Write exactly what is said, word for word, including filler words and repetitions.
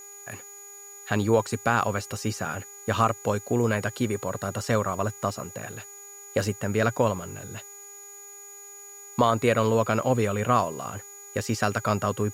Hän juoksi pääovesta sisään ja harppoi kuluneita kiviportaita seuraavalle tasanteelle, ja sitten vielä kolmannelle. Maantiedon luokan ovi oli raollaan, ja sisältä kantautui